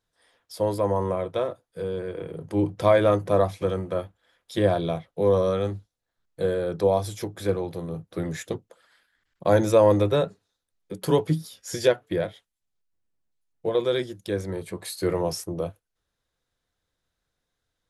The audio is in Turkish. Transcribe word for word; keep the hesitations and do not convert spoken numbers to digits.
Son zamanlarda e, bu Tayland taraflarındaki yerler, oraların e, doğası çok güzel olduğunu duymuştum. Aynı zamanda da e, tropik, sıcak bir yer. Oralara git gezmeyi çok istiyorum aslında.